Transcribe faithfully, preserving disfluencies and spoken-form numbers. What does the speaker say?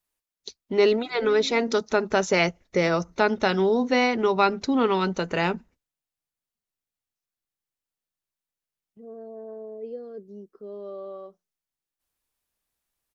Nel millenovecentottantasette, ottantanove, novantuno, novantatré. Eh, io dico